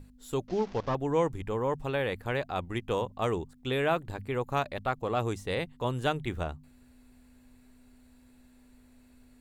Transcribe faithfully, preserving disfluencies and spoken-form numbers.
চকুৰ পতাবোৰৰ ভিতৰৰ ফালে ৰেখাৰে আবৃত আৰু স্ক্লেৰাক ঢাকি ৰখা এটা কলা হৈছে কনজাংটিভা।